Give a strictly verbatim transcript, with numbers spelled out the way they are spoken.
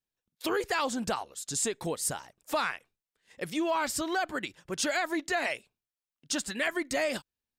three thousand dollars to sit courtside. Fine. If you are a celebrity, but you're everyday, just an everyday